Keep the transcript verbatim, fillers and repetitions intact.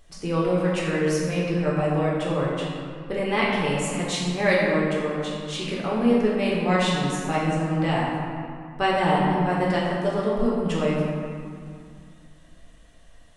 to the old overtures made to her by Lord George. But in that case, had she married Lord George, she could only have been made Marchioness by his own death. By that, and by the death of the little Popenjoy